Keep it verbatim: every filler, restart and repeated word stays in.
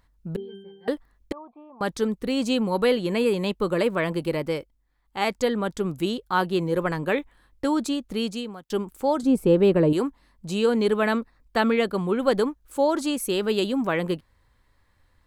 B S N L two G மற்றும் three G mobile இணைய இணைப்புகளை வழங்குகிறது. ஏர்டெல் மற்றும் வி ஆகிய நிறுவனங்கள் டூ ஜி, த்ரீ ஜி மற்றும் ஃபோர் ஜி சேவைகளையும், ஜியோ நிறுவனம் தமிழகம் முழுவதும் ஃபோர் ஜி சேவையையும் வழங்கு.